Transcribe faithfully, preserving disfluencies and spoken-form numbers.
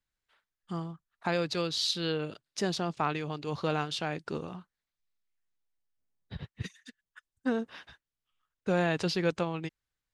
嗯，还有就是健身房里有很多荷兰帅哥，对，这是一个动力。